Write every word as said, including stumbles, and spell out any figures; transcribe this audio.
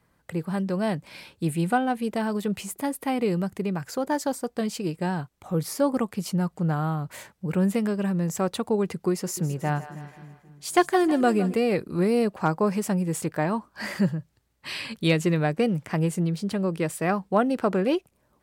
그리고 한동안 이 Viva la Vida하고 좀 비슷한 스타일의 음악들이 막 쏟아졌었던 시기가 벌써 그렇게 지났구나. 뭐 그런 생각을 하면서 첫 곡을 듣고 있었습니다. 시작하는 음악인데 왜 과거 해상이 됐을까요? 이어진 음악은 강혜수님 신청곡이었어요. OneRepublic,